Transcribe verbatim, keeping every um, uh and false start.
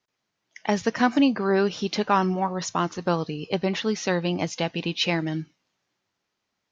As the company grew, he took on more responsibility, eventually serving as deputy chairman.